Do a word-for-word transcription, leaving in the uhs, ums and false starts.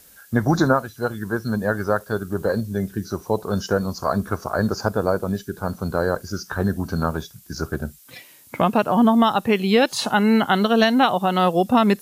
Eine gute Nachricht wäre gewesen, wenn er gesagt hätte, wir beenden den Krieg sofort und stellen unsere Angriffe ein. Das hat er leider nicht getan. Von daher ist es keine gute Nachricht, diese Rede. Trump hat auch nochmal appelliert an andere Länder, auch an Europa, mit